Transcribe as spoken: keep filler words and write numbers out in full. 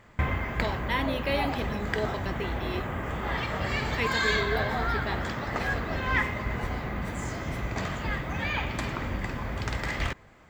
ก่อนหน้านี้ก็ยังเห็นทำตัวปกติดีใครจะไปรู้เราว่าเขาคิดแบบ